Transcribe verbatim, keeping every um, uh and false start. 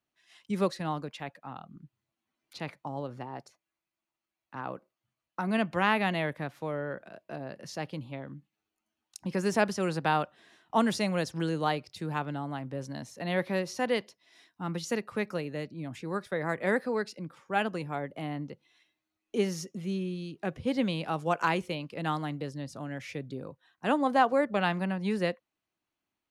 you folks can all go check um check all of that out. I'm going to brag on Erica for a, a second here, because this episode is about understanding what it's really like to have an online business. And Erica said it, um, but she said it quickly that, you know, she works very hard. Erica works incredibly hard and is the epitome of what I think an online business owner should do. I don't love that word, but I'm going to use it.